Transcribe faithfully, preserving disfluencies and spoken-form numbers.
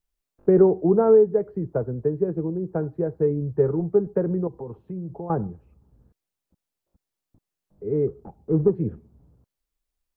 Pero una vez ya exista sentencia de segunda instancia, se interrumpe el término por cinco años. Eh, es decir,